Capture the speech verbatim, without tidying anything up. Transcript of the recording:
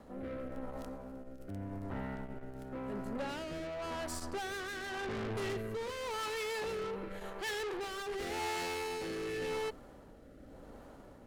And now I stand before you, and my